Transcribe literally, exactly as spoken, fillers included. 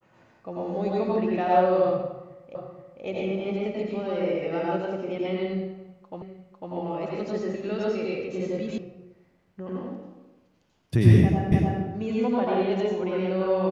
como muy complicado en, en este tipo de bandas que tienen como, como estos estilos que, que se piden, ¿no? Sí. Mismo para ir descubriendo